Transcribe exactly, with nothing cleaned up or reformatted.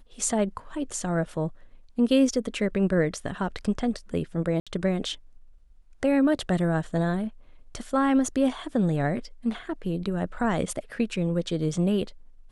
He sighed quite sorrowful, and gazed at the chirping birds that hopped contentedly from branch to branch. "They are much better off than I. To fly must be a heavenly art, and happy do I prize that creature in which it is innate.